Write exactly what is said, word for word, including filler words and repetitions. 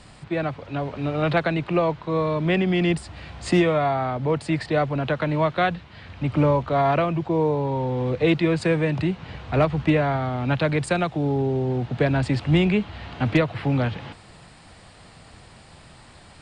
Pia na, na, na, nataka ni clock uh, many minutes, sio uh, about sixty hapo. Nataka ni work hard, ni clock uh, around uko eighty or seventy. Alafu pia na target sana ku, kupeana assist mingi na pia kufunga.